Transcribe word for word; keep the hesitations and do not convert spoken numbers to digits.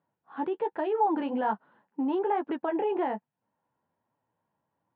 அடிக்க கை ஓங்குறீங்களா? நீங்களா இப்படி பண்றீங்க?